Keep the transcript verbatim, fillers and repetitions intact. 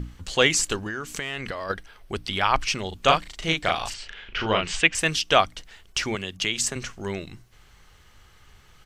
Place the rear fan guard with the optional duct takeoffs to run six inch duct to an adjacent room.